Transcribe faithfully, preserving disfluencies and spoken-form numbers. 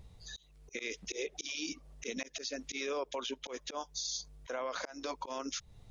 este, y en este sentido, por supuesto, trabajando con